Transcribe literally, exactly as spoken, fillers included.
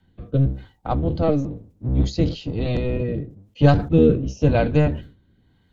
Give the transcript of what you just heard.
Bakın ya bu tarz yüksek e, fiyatlı hisselerde